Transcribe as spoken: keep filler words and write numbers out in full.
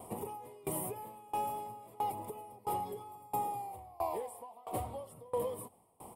Esse forró tá gostoso.